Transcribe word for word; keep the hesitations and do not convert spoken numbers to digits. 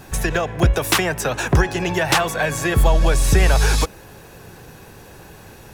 It up with the Fanta, breaking in your house as if I was Santa. But